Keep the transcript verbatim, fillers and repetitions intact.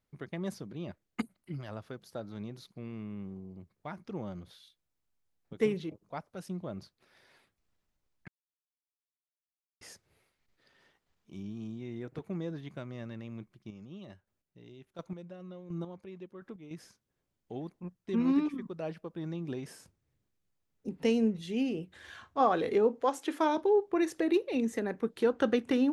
Porque a minha sobrinha, ela foi para os Estados Unidos com quatro anos. Foi com Entendi. quatro para cinco anos. E eu tô com medo de ir com a minha neném muito pequenininha e ficar com medo dela não, não aprender português. Ou ter muita Hum, dificuldade para aprender inglês. entendi. Olha, eu posso te falar por, por experiência, né? Porque eu também tenho